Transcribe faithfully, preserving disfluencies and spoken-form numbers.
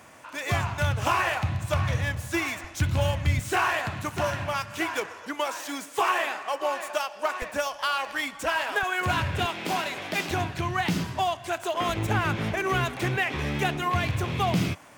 There is none higher. Sucker M Cs should call me sire. To run my kingdom, you must choose fire. I won't stop rocking till I retire. Now we rock dark parties and come correct. All cuts are on time and rhymes connect. Got the right to vote.